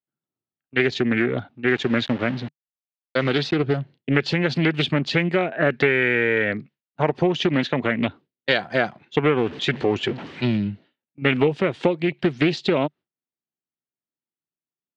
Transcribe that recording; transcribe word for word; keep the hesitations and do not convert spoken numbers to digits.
Negative miljøer, negative mennesker omkring sig. Hvad med det, siger du, Per? Jamen, jeg tænker sådan lidt, hvis man tænker, at øh, har du positive mennesker omkring dig, ja, ja. så bliver du tit positiv. Mm. Men hvorfor er folk ikke bevidste om,